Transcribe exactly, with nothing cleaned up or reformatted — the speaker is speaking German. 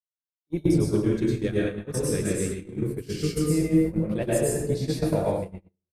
Ebenso benötigen wir einen Ausgleichsregelung für Schutzhäfen und letztlich die Schiffe aufnehmen.